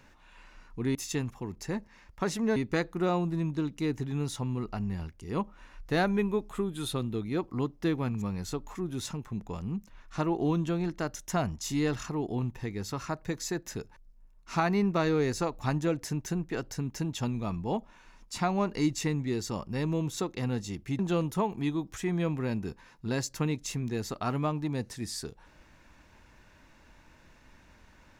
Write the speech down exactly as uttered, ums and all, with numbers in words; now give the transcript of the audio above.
우리 티젠 포르테 팔십 년 백그라운드님들께 드리는 선물 안내할게요. 대한민국 크루즈 선도기업 롯데관광에서 크루즈 상품권, 하루 온종일 따뜻한 지엘 하루 온팩에서 핫팩 세트, 한인바이오에서 관절 튼튼 뼈 튼튼 전관보, 창원 에이치앤비에서 내 몸속 에너지 빈전통 미국 프리미엄 브랜드 레스토닉 침대에서 아르망디 매트리스,